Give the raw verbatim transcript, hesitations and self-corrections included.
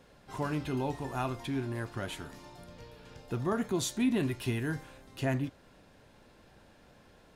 according to local altitude and air pressure. The vertical speed indicator can detect